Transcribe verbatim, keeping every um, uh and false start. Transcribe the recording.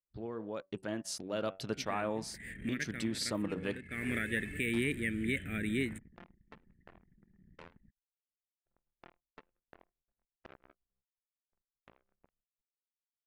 explore what events led up to the trials, introduce some of the victims.